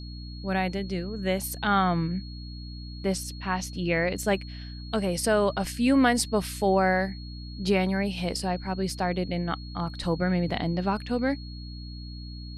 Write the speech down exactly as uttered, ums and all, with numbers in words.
what I did do this um this past year. It's like, okay, so a few months before January hit, so I probably started in October, maybe the end of October.